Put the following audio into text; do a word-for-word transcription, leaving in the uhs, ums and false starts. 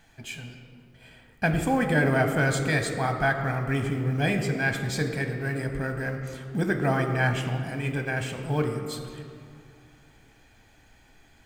And before we go to our first guest, while Background Briefing remains a nationally syndicated radio program with a growing national and international audience,